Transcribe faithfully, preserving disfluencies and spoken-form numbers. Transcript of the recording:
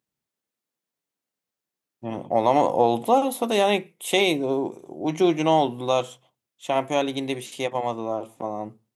Yani olama oldularsa da yani şey ucu ucuna oldular. Şampiyon Ligi'nde bir şey yapamadılar falan.